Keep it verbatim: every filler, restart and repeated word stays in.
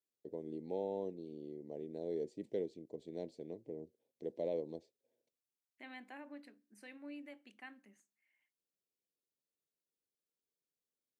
con limón y marinado y así, pero sin cocinarse, ¿no? Pero preparado más. Se me antoja mucho. Soy muy de picantes.